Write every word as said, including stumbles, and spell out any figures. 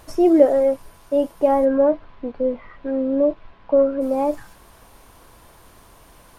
Il est possible également de méconnaître